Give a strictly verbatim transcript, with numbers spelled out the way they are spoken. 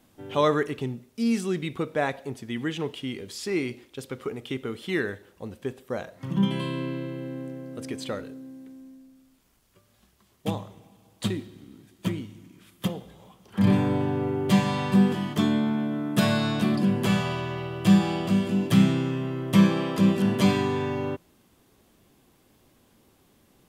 However, it can easily be put back into the original key of C just by putting a capo here on the fifth fret. Let's get started. One, two, three, four.